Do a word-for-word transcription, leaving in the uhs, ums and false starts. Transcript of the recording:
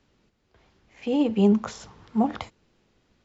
феи винкс мультфильм